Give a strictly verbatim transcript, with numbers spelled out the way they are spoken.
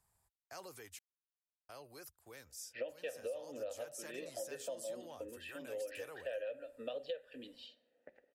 Elevate your style with Quince. Jean-Pierre Door nous l'a rappelé en défendant notre motion de retrait préalable mardi après-midi.